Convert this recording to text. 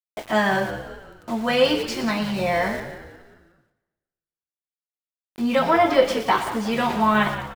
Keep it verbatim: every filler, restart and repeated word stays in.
a, a wave to my hair. And you don't want to do it too fast because you don't want